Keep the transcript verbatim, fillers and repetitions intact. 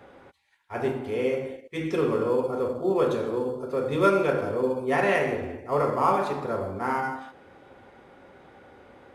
ಅದಕ್ಕೆ ಪಿತೃಗಳು ಅಥವಾ ಪೂರ್ವಜರು ಅಥವಾ ದಿವಂಗತರು ಯಾರೇ ಆಗಿರಲಿ ಅವರ ಭಾವಚಿತ್ರವನ್ನು